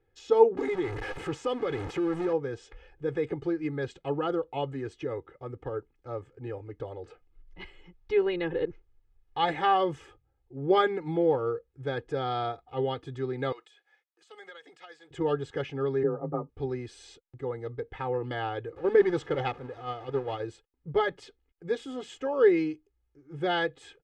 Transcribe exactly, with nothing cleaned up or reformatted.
so waiting for somebody to reveal this that they completely missed a rather obvious joke on the part of Neil McDonald. Duly noted. I have one more that uh, I want to duly note. Something that I think ties into our discussion earlier about police going a bit power mad, or maybe this could have happened uh, otherwise. But this is a story that